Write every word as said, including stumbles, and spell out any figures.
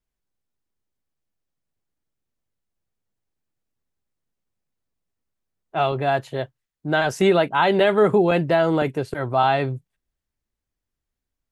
Oh, gotcha. Now, see, like I never went down like the survive